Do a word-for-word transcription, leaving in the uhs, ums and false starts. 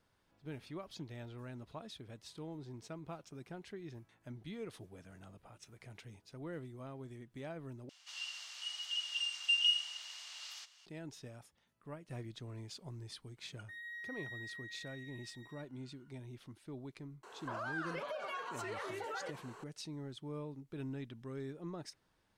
There's been a few ups and downs around the place. We've had storms in some parts of the country and, and beautiful weather in other parts of the country. So wherever you are, whether it be over in the down south, great to have you joining us on this week's show. Coming up on this week's show, you're going to hear some great music. We're going to hear from Phil Wickham, Jimmy Needham, Stephanie Gretzinger as well, a bit of Need to Breathe, amongst